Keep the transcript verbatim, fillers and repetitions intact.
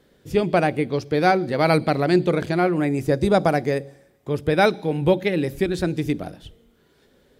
Para que Cospedal llevara al Parlamento Regional una iniciativa para que Cospedal convoque elecciones anticipadas.